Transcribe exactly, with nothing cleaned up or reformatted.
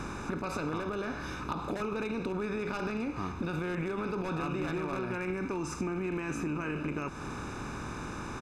अपने पास अवेलेबल है, आप कॉल करेंगे तो भी दिखा देंगे, तो वीडियो में तो बहुत जल्दी आने वाला है। करेंगे तो उसमें भी मैं सिल्वर रेप्लिका